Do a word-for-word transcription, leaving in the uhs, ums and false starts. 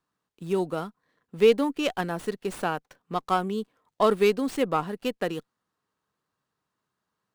یوگا ویدوں کے عناصر کے ساتھ مقامی اور ویدوں سے باہر کے طریق